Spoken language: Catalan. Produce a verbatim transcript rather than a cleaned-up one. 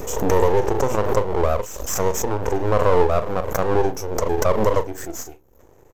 Gairebé totes rectangulars, segueixen un ritme regular marcant l'horitzontalitat de l'edifici.